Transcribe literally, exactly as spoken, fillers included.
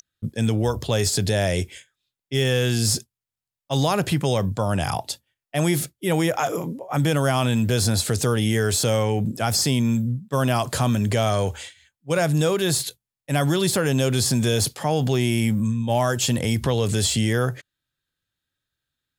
in the workplace today is a lot of people are burnout. And we've, you know, we, I, I've been around in business for thirty years, so I've seen burnout come and go. What I've noticed, and I really started noticing this probably March and April of this year,